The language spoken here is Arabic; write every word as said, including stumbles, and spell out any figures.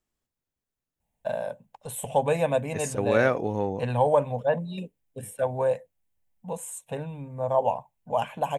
آه، الصحوبية ما بين ال- السواق وهو. اللي هو المغني والسواق. بص، فيلم روعة، وأحلى حاجة